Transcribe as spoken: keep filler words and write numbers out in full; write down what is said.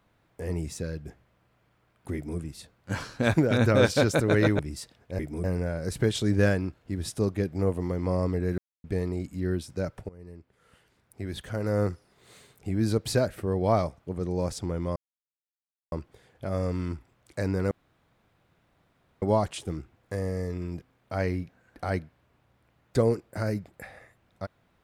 And he said, great movies. that, that was just the way he movies. And uh, especially then, he was still getting over my mom. It had been eight years at that point, and he was kind of, he was upset for a while over the loss of my mom. Um, and then I watched them, and I, I don't, I, I,